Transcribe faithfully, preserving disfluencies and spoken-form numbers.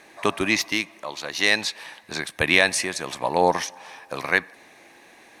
sector turístic, els agents, les experiències, els valors, els reptes.